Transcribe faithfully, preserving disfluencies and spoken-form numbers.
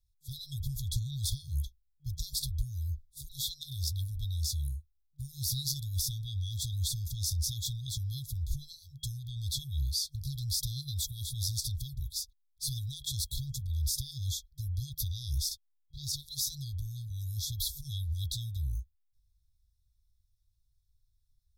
Finding a perfect home is hard, but thanks to Burrow, furnishing it has never been easier. Burrow's easy-to-assemble modular surface and sectionals are made from premium, durable materials, including stain and scratch-resistant fabrics. So they're not just comfortable and stylish, they're built to last. Plus, every single Burrow order ships free right to your door.